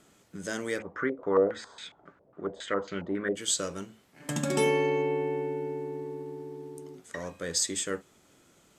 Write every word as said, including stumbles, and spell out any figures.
Then we have a pre-chorus, which starts in a D major seven, followed by a C sharp,